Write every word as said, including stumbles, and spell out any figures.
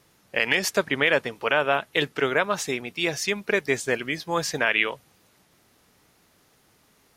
En esta primera temporada, el programa se emitía siempre desde el mismo escenario.